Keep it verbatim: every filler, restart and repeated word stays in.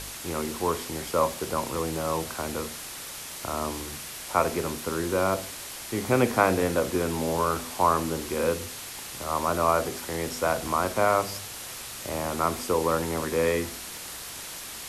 you know, your horse and yourself that don't really know kind of um, how to get them through that, you're going to kind of end up doing more harm than good. Um, I know I've experienced that in my past, and I'm still learning every day.